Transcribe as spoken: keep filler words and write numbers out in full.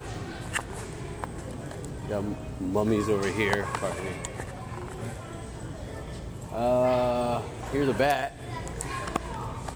Got mummies over here. Uh, here's a bat.